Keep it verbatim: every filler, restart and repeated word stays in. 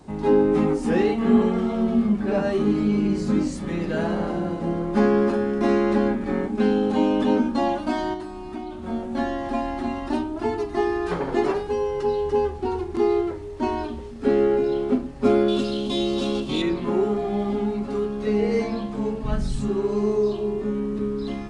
sem nunca isso esperar. E muito tempo passou